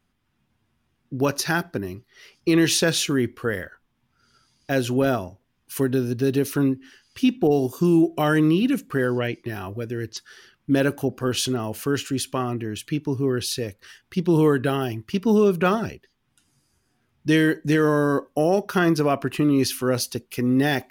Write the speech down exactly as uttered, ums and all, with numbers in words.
what's happening. Intercessory prayer as well for the, the different people who are in need of prayer right now, whether it's medical personnel, first responders, people who are sick, people who are dying, people who have died. There, there are all kinds of opportunities for us to connect